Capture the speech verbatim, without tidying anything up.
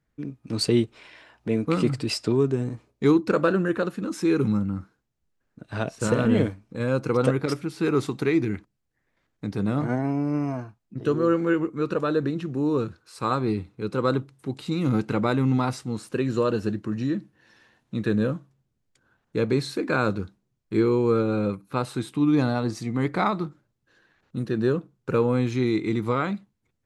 Não sei bem o que que Ah, tu estuda. eu trabalho no mercado financeiro, mano. Ah, Sério? sério? É, eu Tu trabalho no tá- mercado financeiro, eu sou trader, entendeu? Ah, Então meu, eu- meu, meu trabalho é bem de boa, sabe? Eu trabalho pouquinho, eu trabalho no máximo uns três horas ali por dia, entendeu? E é bem sossegado. Eu ah, faço estudo e análise de mercado, entendeu? Para onde ele vai.